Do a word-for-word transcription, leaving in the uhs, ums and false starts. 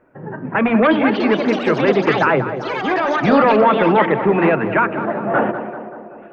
I mean, once you see the picture of Lady Godiva, you don't want to look at too many other jockeys.